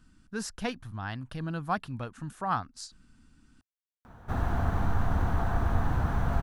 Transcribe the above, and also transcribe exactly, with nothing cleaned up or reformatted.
This cape of mine came in a Viking boat from France.